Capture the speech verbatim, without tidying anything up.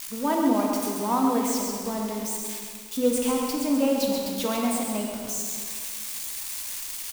One more to the long list of blunders. He has kept his engagement to join us at Naples.